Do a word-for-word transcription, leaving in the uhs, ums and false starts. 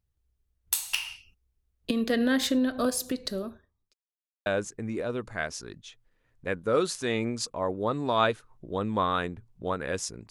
International Hospital, as in the other passage, that those things are one life, one mind, one essence.